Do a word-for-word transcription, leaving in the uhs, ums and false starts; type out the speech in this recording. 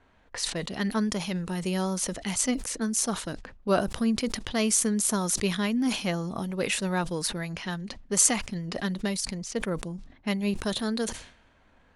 Oxford and under him by the Earls of Essex and Suffolk, were appointed to place themselves behind the hill on which the rebels were encamped. The second, and most considerable, Henry put under the